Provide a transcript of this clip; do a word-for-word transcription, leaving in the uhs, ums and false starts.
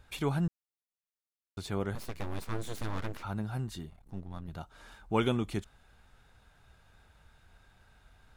필요한 재활을 했을 경우에 선수 생활은 가능한지 궁금합니다. 월간 루키의